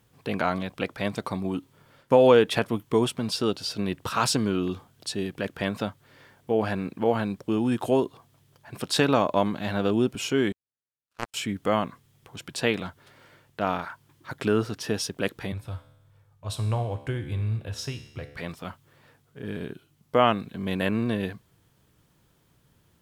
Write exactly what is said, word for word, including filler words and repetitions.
dengang at Black Panther kom ud, hvor øh, Chadwick Boseman sidder til sådan et pressemøde til Black Panther, hvor han, hvor han bryder ud i gråd. Han fortæller om, at han har været ude at besøge syge børn på hospitaler, der har glædet sig til at se Black Panther, og som når at dø inden at se Black Panther. Øh, børn med en anden, øh,